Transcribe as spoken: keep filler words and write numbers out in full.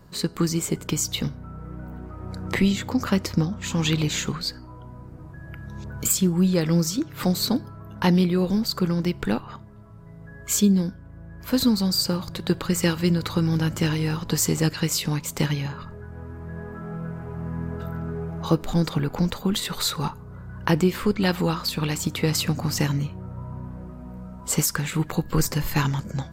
se poser cette question. Puis-je concrètement changer les choses ? Si oui, allons-y, fonçons, améliorons ce que l'on déplore. Sinon, faisons en sorte de préserver notre monde intérieur de ces agressions extérieures. Reprendre le contrôle sur soi, à défaut de l'avoir sur la situation concernée. C'est ce que je vous propose de faire maintenant.